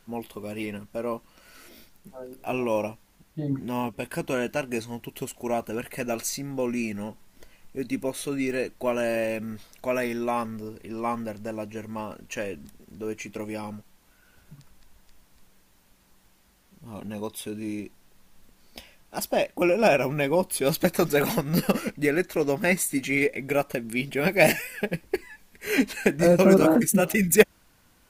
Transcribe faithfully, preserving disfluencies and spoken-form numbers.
molto carina, però allora, Dimmi. no, peccato che le targhe sono tutte oscurate perché dal simbolino io ti posso dire qual è, qual è il land, il lander della Germania, cioè dove ci troviamo. Ah, negozio di... Aspetta, quello là era un negozio, aspetta un secondo, di elettrodomestici e gratta e vince, ma che è? Di Eh, solito tra l'altro, acquistati insieme.